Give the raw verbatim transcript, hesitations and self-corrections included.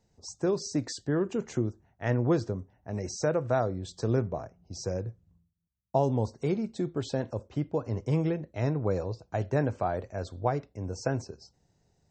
still seek spiritual truth and wisdom and a set of values to live by, he said. Almost eighty-two percent of people in England and Wales identified as white in the census.